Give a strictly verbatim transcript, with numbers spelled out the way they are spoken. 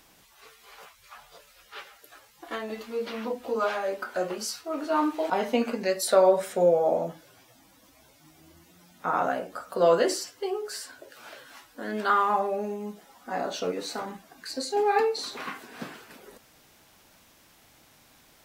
And it would look like this, for example. I think that's all for uh, like clothes things. And now I'll show you some accessories.